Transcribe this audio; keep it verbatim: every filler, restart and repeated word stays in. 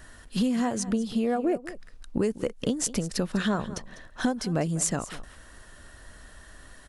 He has been here a week, with the instinct of a hound, hunting by himself.